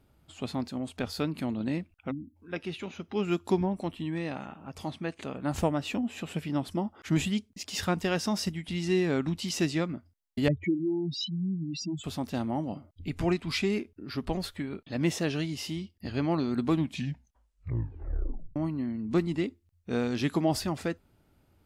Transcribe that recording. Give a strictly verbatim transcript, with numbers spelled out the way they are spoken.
soixante et onze personnes qui ont donné. Alors, la question se pose de comment continuer à, à transmettre l'information sur ce financement. Je me suis dit que ce qui serait intéressant, c'est d'utiliser euh, l'outil Cesium. Il y a actuellement six mille huit cent soixante et un membres. Et pour les toucher, je pense que la messagerie ici est vraiment le, le bon outil. Une, une bonne idée. Euh, j'ai commencé en fait